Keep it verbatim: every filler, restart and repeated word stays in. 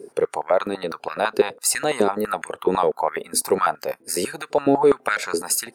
При поверненні до планети всі наявні на борту наукові інструменти. З їх допомогою перша з настільки